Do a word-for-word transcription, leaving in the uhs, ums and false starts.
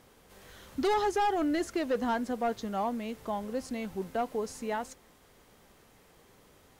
दो हज़ार उन्नीस के विधानसभा चुनाव में कांग्रेस ने हुड्डा को सियासी